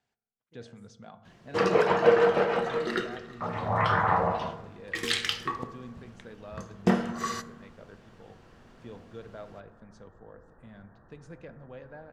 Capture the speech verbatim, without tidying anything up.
just from the smell. And I think that is people doing things they love and doing things that make other people feel good about life and so forth. And things that get in the way of that